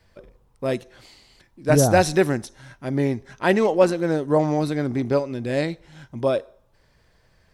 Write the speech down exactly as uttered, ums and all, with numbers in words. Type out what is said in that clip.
Like that's yeah. that's the difference. I mean, I knew it wasn't gonna Rome wasn't gonna be built in a day, but